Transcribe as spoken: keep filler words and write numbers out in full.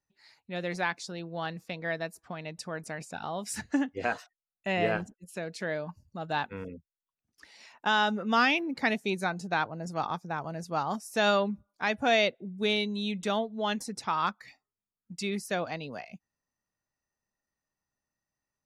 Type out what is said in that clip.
you know, there's actually one finger that's pointed towards ourselves. Yeah. And yeah. It's so true. Love that. Mm. Um, mine kind of feeds onto that one as well, off of that one as well. So I put, when you don't want to talk, do so anyway.